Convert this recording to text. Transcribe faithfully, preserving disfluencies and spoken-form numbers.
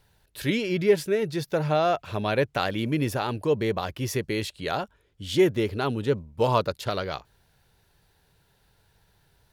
Three idiots نے جس طرح ہمارے تعلیمی نظام کو بے باکی سے پیش کیا یہ دیکھنا مجھے بہت اچھا لگا۔